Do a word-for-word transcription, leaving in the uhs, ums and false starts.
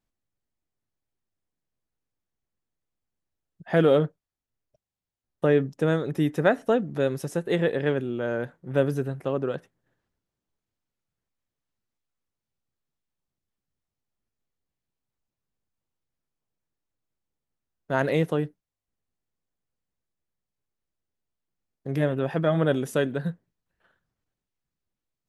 حلو قوي. طيب تمام، انت تابعتي طيب مسلسلات ايه غير غير ذا ريزيدنت لغايه دلوقتي؟ عن ايه طيب؟ جامد، بحب عموما الستايل ده.